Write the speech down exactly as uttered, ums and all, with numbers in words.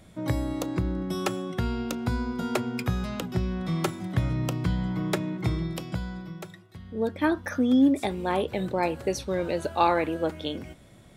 Look how clean and light and bright this room is already looking.